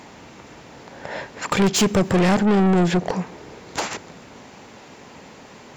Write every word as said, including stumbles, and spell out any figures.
включи популярную музыку